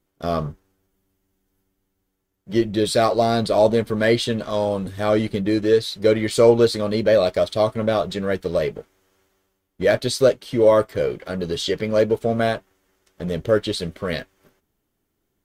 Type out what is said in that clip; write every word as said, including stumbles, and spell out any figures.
Um, it just outlines all the information on how you can do this. Go to your sold listing on eBay, like I was talking about, generate the label. You have to select Q R code under the shipping label format, and then purchase and print.